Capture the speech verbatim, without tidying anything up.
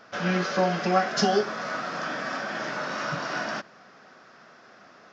New from Blackpool.